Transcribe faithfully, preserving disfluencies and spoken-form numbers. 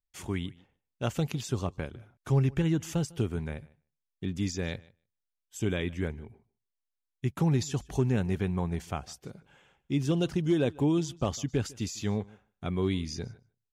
fruits, afin qu'il se rappelle. Quand les périodes fastes venaient, il disait « Cela est dû à nous ». Et quand les surprenait un événement néfaste, ils en attribuaient la cause par superstition à Moïse,